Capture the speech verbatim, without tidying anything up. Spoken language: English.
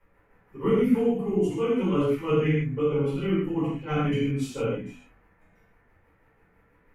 The rainfall caused localised flooding, but there was no reported damage in the state.